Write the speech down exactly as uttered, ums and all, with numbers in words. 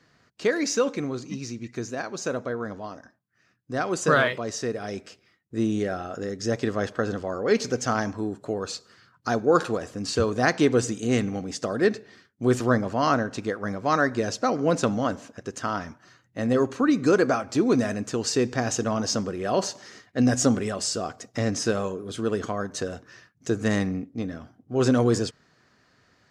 Kerry Silkin was easy because that was set up by Ring of Honor. That was set right. up by Sid Ike, the uh, the executive vice president of R O H at the time, who, of course, I worked with. And so that gave us the in when we started with Ring of Honor to get Ring of Honor guests about once a month at the time. And they were pretty good about doing that until Sid passed it on to somebody else, and that somebody else sucked. And so it was really hard to to then, you know, wasn't always as